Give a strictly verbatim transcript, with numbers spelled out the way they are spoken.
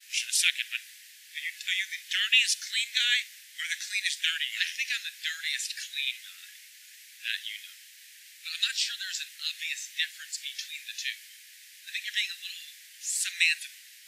For a second, but are you, are you the dirtiest clean guy or the cleanest dirty guy? I think I'm the dirtiest clean guy. That you know. But I'm not sure there's an obvious difference between the two. I think you're being a little semantical.